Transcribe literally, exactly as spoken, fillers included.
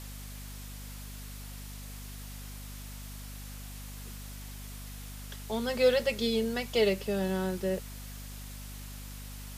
Ona göre de giyinmek gerekiyor herhalde.